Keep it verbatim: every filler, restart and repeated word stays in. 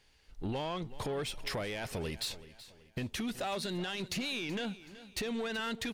long course triathletes. In two thousand nineteen, Tim went on to